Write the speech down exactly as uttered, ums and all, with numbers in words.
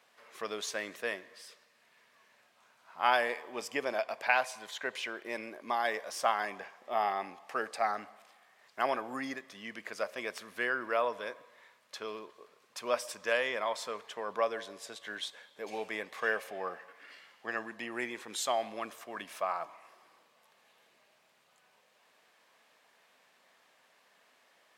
for those same things. I was given a, a passage of scripture in my assigned um, prayer time, and I want to read it to you because I think it's very relevant to, to us today and also to our brothers and sisters that we'll be in prayer for. We're going to be reading from Psalm one forty-five.